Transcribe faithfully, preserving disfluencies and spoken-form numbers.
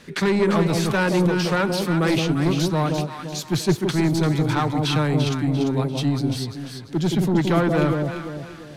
clear understanding what transformation looks like, specifically in terms of how we change to be more like Jesus. But just before we go there,